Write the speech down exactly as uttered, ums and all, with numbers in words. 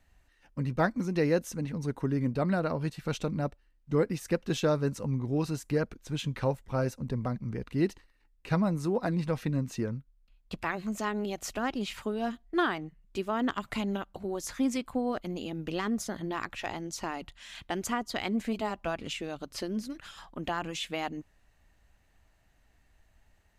Und die Banken sind ja jetzt, wenn ich unsere Kollegin Dammler da auch richtig verstanden habe, deutlich skeptischer, wenn es um ein großes Gap zwischen Kaufpreis und dem Bankenwert geht. Kann man so eigentlich noch finanzieren? Die Banken sagen jetzt deutlich früher, nein. Die wollen auch kein hohes Risiko in ihren Bilanzen in der aktuellen Zeit. Dann zahlst du entweder deutlich höhere Zinsen und dadurch werden